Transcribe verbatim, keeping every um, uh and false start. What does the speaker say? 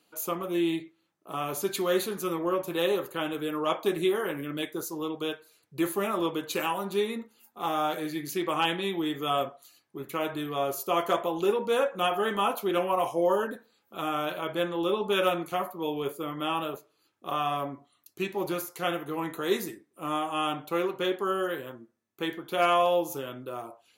Some of the uh, situations in the world today have kind of interrupted here, and I'm going to make this a little bit different, a little bit challenging. Uh, as you can see behind me, we've uh, we've tried to uh, stock up a little bit, not very much. We don't want to hoard. Uh, I've been a little bit uncomfortable with the amount of um, people just kind of going crazy uh, on toilet paper and paper towels and uh,